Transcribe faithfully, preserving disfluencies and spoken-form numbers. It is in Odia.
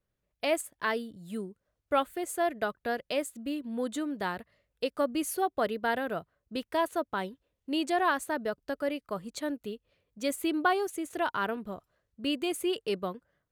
S I U professor doctor S B Mujumdar ଏକ ବିଶ୍ୱ ପରିବାରର ବିକାଶ ପାଇଁ ନିଜର ଆଶା ବ୍ୟକ୍ତ କରି କହିଛନ୍ତି ଯେ ସିମ୍ବାୟୋସିସ୍‌ର ଆରମ୍ଭ ବିଦେଶୀ ଏବଂ